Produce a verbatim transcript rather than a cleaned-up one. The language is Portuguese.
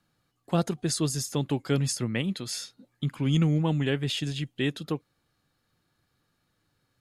Quatro pessoas estão tocando instrumentos? Incluindo uma mulher vestida de preto tocando